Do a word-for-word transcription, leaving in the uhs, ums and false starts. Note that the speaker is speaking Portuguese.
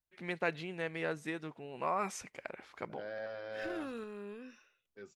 apimentadinho, né? Meio azedo com... Nossa, cara, fica bom. É... Hum.